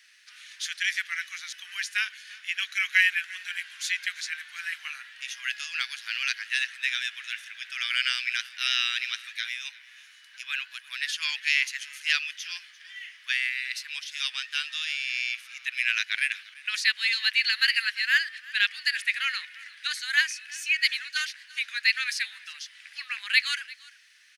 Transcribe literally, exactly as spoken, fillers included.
se utilice para cosas como esta y no creo que haya en el mundo ningún sitio que se le pueda igualar. Y sobre todo una cosa, ¿no? La cantidad de gente que ha habido por todo el circuito, la gran animación que ha habido. Y bueno, pues con eso, aunque se sufría mucho, pues hemos ido aguantando y, y termina la carrera. No se ha podido batir la marca nacional, pero apunten este crono. dos horas, siete minutos, cincuenta y nueve segundos. Un nuevo récord.